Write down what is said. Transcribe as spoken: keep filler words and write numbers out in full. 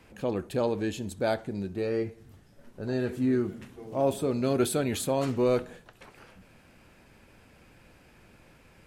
color televisions back in the day. And then if you also notice on your songbook,